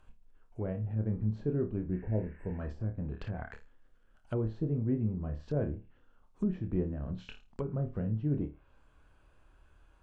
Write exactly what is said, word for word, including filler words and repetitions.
when, having considerably recovered from my second attack, I was sitting reading in my study, who should be announced but my friend Judy.